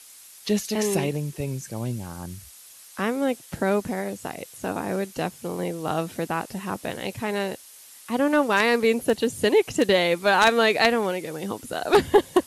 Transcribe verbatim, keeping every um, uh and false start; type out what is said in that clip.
Just and exciting things going on. I'm like pro Parasite, so I would definitely love for that to happen. I kind of, I don't know why I'm being such a cynic today, but I'm like, I don't want to get my hopes up.